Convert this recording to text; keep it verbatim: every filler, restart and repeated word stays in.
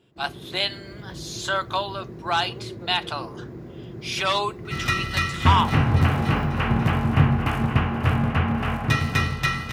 A thin circle of bright metal showed between the top